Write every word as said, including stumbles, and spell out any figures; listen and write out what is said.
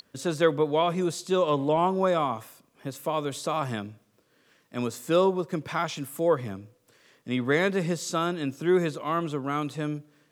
It says there, but while he was still a long way off, his father saw him and was filled with compassion for him. And he ran to his son and threw his arms around him